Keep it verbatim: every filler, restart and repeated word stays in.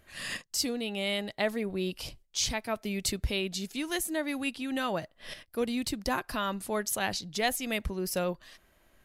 tuning in every week. Check out the YouTube page. If you listen every week, you know it. Go to youtube.com forward slash Jessie May Peluso.